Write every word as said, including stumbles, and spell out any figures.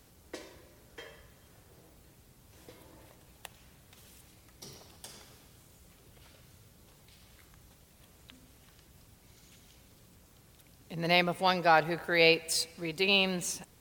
In the name of one God who creates, redeems,